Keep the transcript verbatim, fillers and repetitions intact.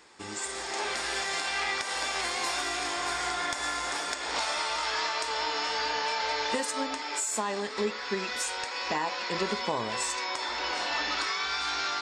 This one silently creeps back into the forest.